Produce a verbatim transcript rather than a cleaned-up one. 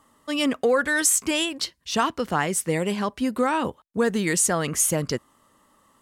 million orders stage? Shopify's there to help you grow. Whether you're selling scented